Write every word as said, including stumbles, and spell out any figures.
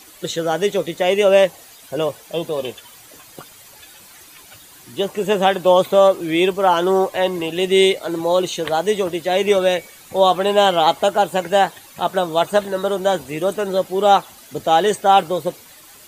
शहजादी झोटी चाहिए होवे हेलो यही तोरी जिस किसी साढ़े दोस्त वीर भरा नूं ए नीली दी अनमोल शहजादी झोटी चाहिए होवे वो अपने नाल राबता कर सकता है। अपना व्हाट्सएप नंबर होंदा जीरो तीन सौ पूरा बतालीस सताहठ दो सौ